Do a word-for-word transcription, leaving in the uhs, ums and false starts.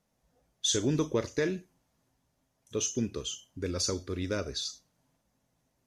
Segundo cuartel: De las autoridades.